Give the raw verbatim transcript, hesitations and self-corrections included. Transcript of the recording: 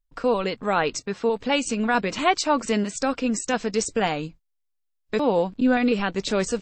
Call it right before placing rabbit hedgehogs in the stocking stuffer display. Before, you only had the choice of